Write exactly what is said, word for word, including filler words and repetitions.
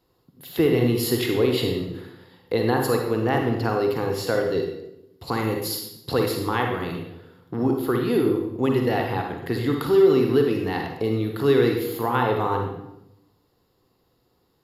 fit any situation. And that's like when that mentality kind of started to plant its place in my brain. For you, when did that happen? Because you're clearly living that, and you clearly thrive on